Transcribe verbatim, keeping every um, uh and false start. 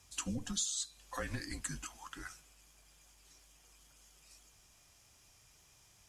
Todes eine Enkeltochter.